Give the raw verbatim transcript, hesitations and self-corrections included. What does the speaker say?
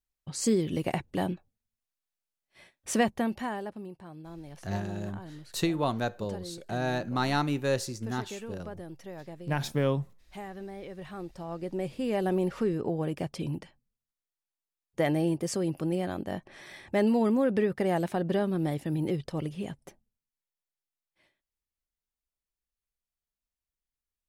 och syrliga äpplen. Svetten pärlar på min panna när jag slänger um, armmuskler. two one Red Bulls. Uh, Miami versus Nashville. Nashville. Häver mig över handtaget med hela min sjuåriga tyngd. Den är inte så imponerande, men mormor brukar i alla fall berömma mig för min uthållighet.